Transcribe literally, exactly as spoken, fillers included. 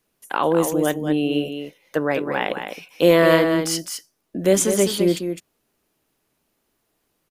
always, always led, led me the right, the right way. way. And, and this, this is a huge, huge